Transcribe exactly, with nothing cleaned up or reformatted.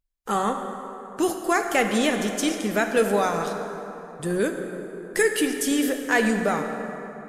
un. Pourquoi Kabir dit-il qu'il va pleuvoir? deux. Que cultive Ayuba?